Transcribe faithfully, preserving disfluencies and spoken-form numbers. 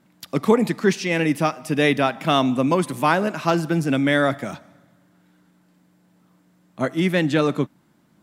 According to Christianity Today dot com, the most violent husbands in America are evangelical